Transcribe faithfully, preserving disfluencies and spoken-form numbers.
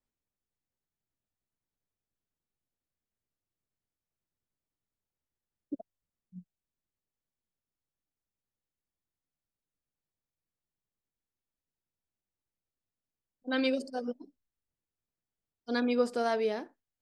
¿Son amigos todavía? ¿Son amigos todavía?